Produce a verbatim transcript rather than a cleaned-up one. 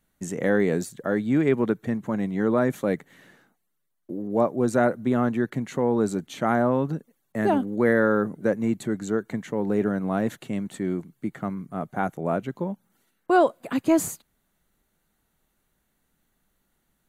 these areas. Are you able to pinpoint in your life, like, what was that beyond your control as a child, and yeah. where that need to exert control later in life came to become uh, pathological? Well, I guess